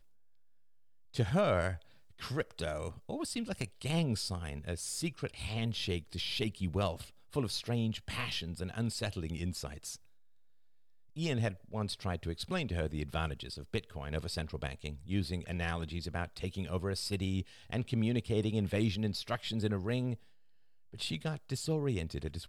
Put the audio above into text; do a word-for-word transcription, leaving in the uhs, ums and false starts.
To her, crypto always seems like a gang sign, a secret handshake to shaky wealth, full of strange passions and unsettling insights. Ian had once tried to explain to her the advantages of Bitcoin over central banking, using analogies about taking over a city and communicating invasion instructions in a ring, but she got disoriented at his